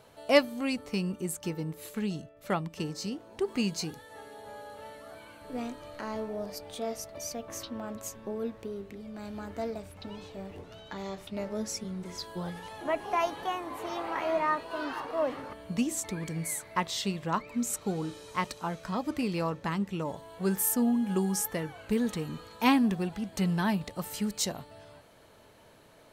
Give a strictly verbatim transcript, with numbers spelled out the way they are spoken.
Everything is given free from K G to P G. When I was just six months old baby, my mother left me here. I have never seen this world. But I can see my Rakum school. These students at Sri Rakum School at Arkavadeliur, Bangalore will soon lose their building and will be denied a future.